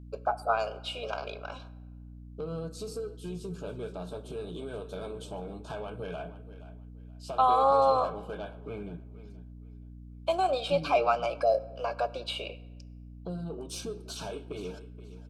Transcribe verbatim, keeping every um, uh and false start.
打算去哪里买？呃，其实最近可能没有打算去那里，因为我刚刚从台湾回来，三个月刚从台湾回来。嗯。哎，那你去台湾哪个哪个地区？呃，我去台北，